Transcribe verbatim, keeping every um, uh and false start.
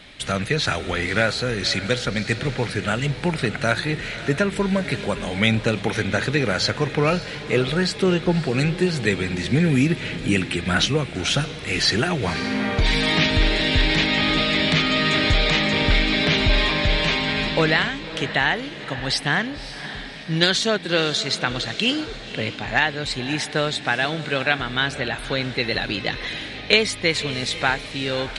Sustancias, agua y grasa es inversamente proporcional en porcentaje, de tal forma que cuando aumenta el porcentaje de grasa corporal, el resto de componentes deben disminuir y el que más lo acusa es el agua. Hola, ¿qué tal? ¿Cómo están? Nosotros estamos aquí, preparados y listos para un programa más de La Fuente de la Vida. Este es un espacio